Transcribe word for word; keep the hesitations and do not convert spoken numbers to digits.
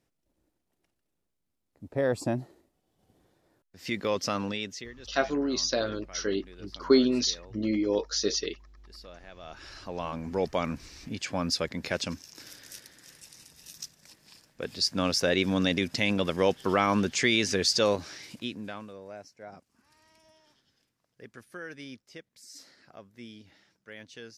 comparison. A few goats on leads here. Just Cavalry Cemetery in Queens, New York City. Just so I have a, a long rope on each one so I can catch them. But just notice that even when they do tangle the rope around the trees, they're still eating down to the last drop. They prefer the tips of the branches